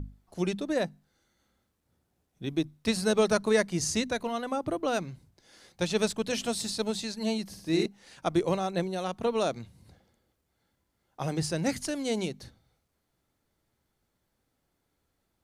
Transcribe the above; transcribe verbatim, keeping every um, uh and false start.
kvůli tobě. Kdyby ty jsi nebyl takový, jaký jsi, tak ona nemá problém. Takže ve skutečnosti se musí změnit ty, aby ona neměla problém. Ale my se nechceme měnit.